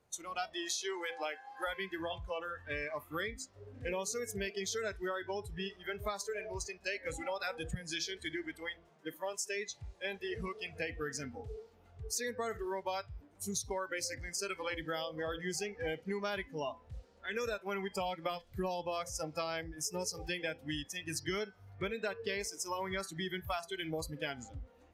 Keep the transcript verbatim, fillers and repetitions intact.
So we don't have the issue with like grabbing the wrong color uh, of rings. And also it's making sure that we are able to be even faster than most intake because we don't have the transition to do between the front stage and the hook intake, for example. Second part of the robot, to score basically, instead of a Lady Brown, we are using a pneumatic claw. I know that when we talk about crawl box, sometimes it's not something that we think is good, but in that case, it's allowing us to be even faster than most mechanisms.